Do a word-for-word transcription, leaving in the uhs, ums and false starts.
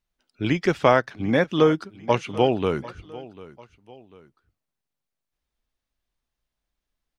Like faak net leuk as wol leuk.